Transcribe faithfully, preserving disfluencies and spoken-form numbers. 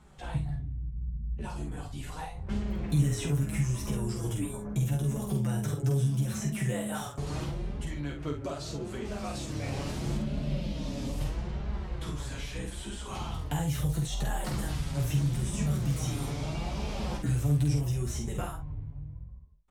La rumeur dit vrai. Il a survécu jusqu'à aujourd'hui et va devoir combattre dans une guerre séculaire. Tu ne peux pas sauver la race humaine. Tout s'achève ce soir. I, Frankenstein, un film de Stuart Beattie. Le vingt-deux janvier au cinéma.